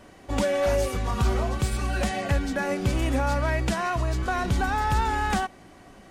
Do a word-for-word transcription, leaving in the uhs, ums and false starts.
And I need her right now in my life.